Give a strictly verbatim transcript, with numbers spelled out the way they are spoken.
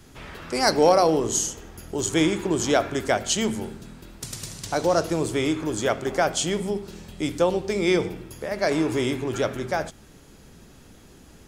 Tem agora os, os veículos de aplicativo. Agora tem os veículos de aplicativo, então não tem erro. Pega aí o veículo de aplicativo.